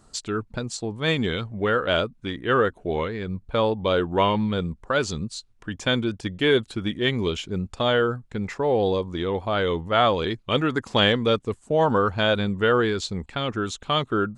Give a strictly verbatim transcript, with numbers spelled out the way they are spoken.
Pennsylvania, whereat the Iroquois, impelled by rum and presents, pretended to give to the English entire control of the Ohio Valley, under the claim that the former had in various encounters conquered